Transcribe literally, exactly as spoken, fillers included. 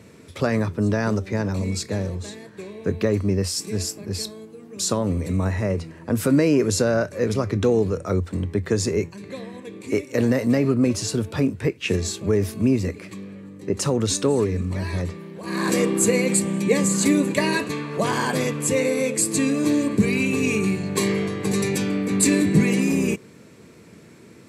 playing up and down the piano on the scales that gave me this this this song in my head. And for me, it was a it was like a door that opened, because it it enabled me to sort of paint pictures with music. It told a story in my head. What it takes, yes, you've got what it takes to breathe.